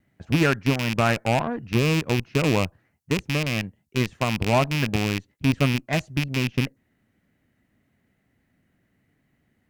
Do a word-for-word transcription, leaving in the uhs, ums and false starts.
We are joined by R J Ochoa. This man is from Blogging the Boys. He's from the S B Nation.